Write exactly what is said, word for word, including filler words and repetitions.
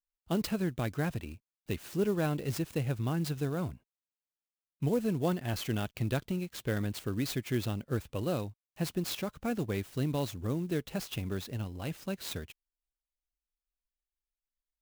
Untethered by gravity, they flit around as if they have minds of their own. More than one astronaut conducting experiments for researchers on Earth below has been struck by the way flame balls roamed their test chambers in a lifelike search